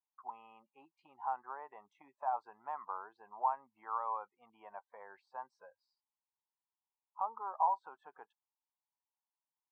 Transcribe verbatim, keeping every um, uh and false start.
between eighteen hundred and two thousand members in one Bureau of Indian Affairs census. Hunger also took a